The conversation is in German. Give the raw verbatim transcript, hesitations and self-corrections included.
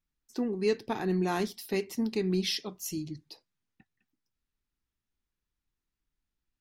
Die Leistung wird bei einem leicht fetten Gemisch erzielt.